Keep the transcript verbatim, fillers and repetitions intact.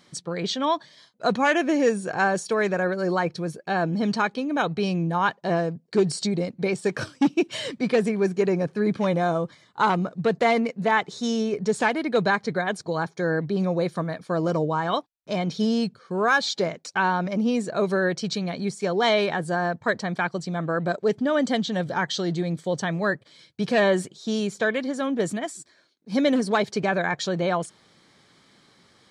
inspirational. A part of his uh, story that I really liked was um, him talking about being not a good student, basically, because he was getting a three point oh. Um, but then that he decided to go back to grad school after being away from it for a little while. And he crushed it. Um, and he's over teaching at U C L A as a part-time faculty member, but with no intention of actually doing full-time work because he started his own business. Him and his wife together, actually, they all